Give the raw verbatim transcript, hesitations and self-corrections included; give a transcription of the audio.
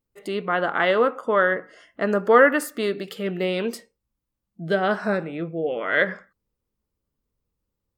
by the Iowa court, and the border dispute became named the Honey War.